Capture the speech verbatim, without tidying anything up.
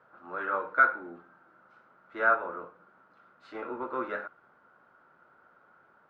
မွေတော်ကတ်ကူဖျားပေါ်တို့ရှင်ဥပကုတ်ရ